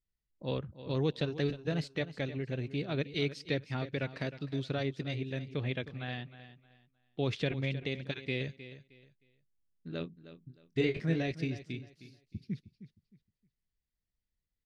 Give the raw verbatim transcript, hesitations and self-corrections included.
और और वो चलते हुए ना स्टेप कैलकुलेट करके कि अगर एक स्टेप यहाँ पे रखा है तो दूसरा इतने ही लेंथ पे वहीं रखना है, पोस्चर मेंटेन करके। मतलब देखने लायक चीज थी।